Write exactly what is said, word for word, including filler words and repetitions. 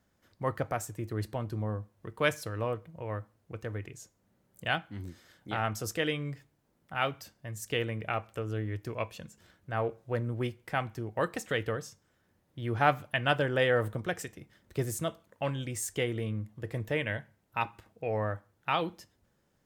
more capacity to respond to more requests or load or whatever it is. Yeah. Mm-hmm. yeah. Um, so scaling out and scaling up, those are your two options. Now, when we come to orchestrators, you have another layer of complexity because it's not only scaling the container up or out,